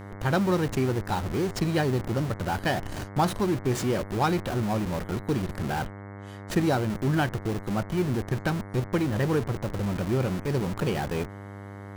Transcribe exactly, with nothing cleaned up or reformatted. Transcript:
தடம்புடரச் செய்வதற்காகவே Syria இதற்கு உடன்பட்டதாக மாஸ்கோவில் பேசிய வாலிட் அல் மௌலிம் அவர்கள் கூறியிருக்கின்றார். சிரியாவின் உள்நாட்டு போருக்கு மத்தியில் இந்த திட்டம் எப்படி நடைமுறைப்படுத்தப்படும் என்ற விவரம் எதுவும் கிடையாது.